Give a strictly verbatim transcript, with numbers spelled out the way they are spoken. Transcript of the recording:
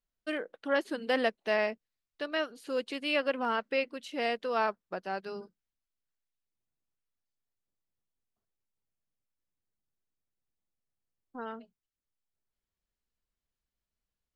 फिर थोड़ा सुंदर लगता है। तो मैं सोची थी अगर वहां पे कुछ है तो आप बता दो। हाँ।